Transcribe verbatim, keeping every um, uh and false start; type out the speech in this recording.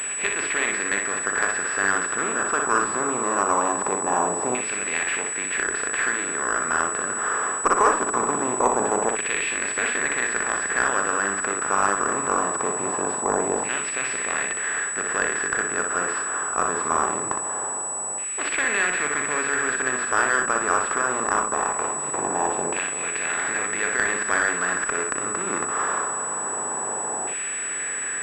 hit the strings and make those percussive sounds. To me, that's like we're zooming in on the landscape now and seeing some of the actual features, a tree or a mountain. But of course, it's completely open to interpretation, especially in the case of Hosokawa, the Landscape five, or any of the landscape pieces where he has not specified the place. It could be a place of his mind. Let's turn now to a composer who has been inspired by the Australian outback. As you can imagine, that would, uh, that would be a very inspiring landscape indeed.